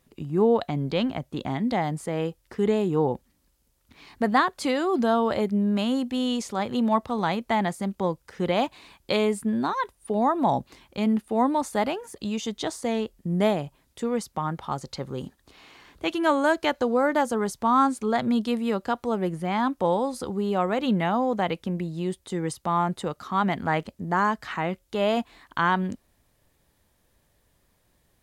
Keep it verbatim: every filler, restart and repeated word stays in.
요 ending at the end and say 그래요. But that too, though it may be slightly more polite than a simple 그래, is not formal. In formal settings, you should just say 네 to respond positively. Taking a look at the word as a response, let me give you a couple of examples. We already know that it can be used to respond to a comment like 나 갈게, I'm